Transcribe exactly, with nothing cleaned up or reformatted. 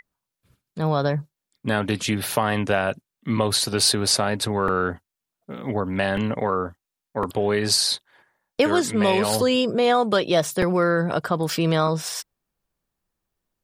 No other. Now, did you find that most of the suicides were were men or or boys? It was male? Mostly male, but yes, there were a couple females.